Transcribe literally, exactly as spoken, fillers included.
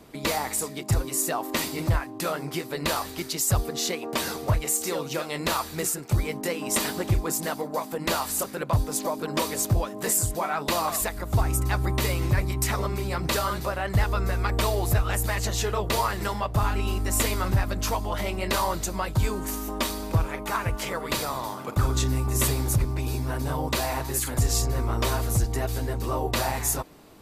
react, so you tell yourself you're not done giving up. Get yourself in shape while you're still young enough. Missing three a days like it was never rough enough. Something about this rough and rugged sport, this is what I love. Sacrificed everything, now you're telling me I'm done. But I never met my goals, that last match I should've won. No, my body ain't the same, I'm having trouble hanging on to my youth, but I gotta carry on. But coaching ain't the same as competing, I know that. This transition in my life is a definite blowback, so